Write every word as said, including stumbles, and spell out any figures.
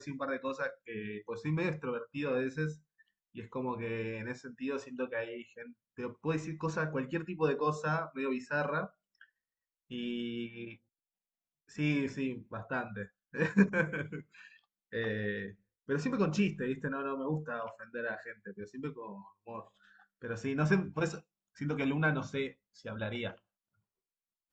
decir un par de cosas que, pues soy medio extrovertido a veces, y es como que en ese sentido siento que hay gente, puede decir cosas, cualquier tipo de cosa, medio bizarra, y sí, sí, bastante. Eh, pero siempre con chiste, ¿viste? No, no me gusta ofender a la gente, pero siempre con humor. Pero sí, no sé, por eso siento que Luna no sé si hablaría.